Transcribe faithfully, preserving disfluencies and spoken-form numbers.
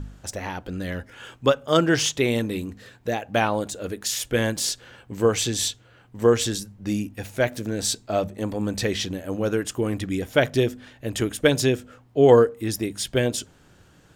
has to happen there. But understanding that balance of expense versus versus the effectiveness of implementation, and whether it's going to be effective and too expensive, or is the expense